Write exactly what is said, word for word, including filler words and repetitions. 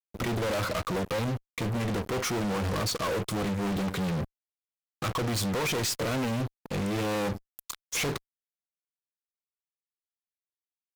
pri dverách a klopem, keď niekto počuje môj hlas a otvorí, vôjdem k nemu. Akoby z Božej strany je všetko